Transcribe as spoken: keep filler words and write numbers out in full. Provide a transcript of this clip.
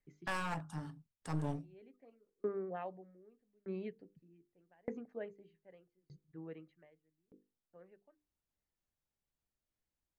esse ah, tá. Tá bom. E ele tem um álbum muito bonito, que tem várias influências diferentes do Oriente Médio ali. Então eu recomendo.